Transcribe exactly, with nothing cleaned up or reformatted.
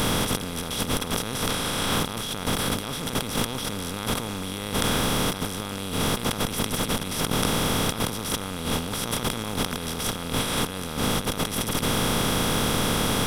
Avšak ďalším takým spoločným znakom je tzv. Etatistický prístup. Ako zo strany Mustafa Kemalu, tak aj zo strany Reza. Etatistický